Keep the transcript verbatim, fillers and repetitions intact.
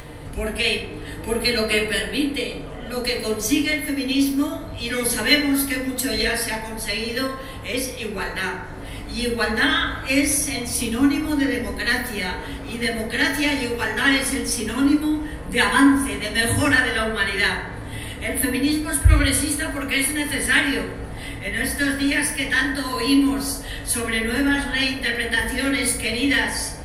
¿Por qué? Porque lo que permite, lo que consigue el feminismo, y lo sabemos que mucho ya se ha conseguido, es igualdad. Y igualdad es el sinónimo de democracia, y democracia y igualdad es el sinónimo de avance, de mejora de la humanidad. El feminismo es progresista porque es necesario. En estos días que tanto oímos sobre nuevas reinterpretaciones queridas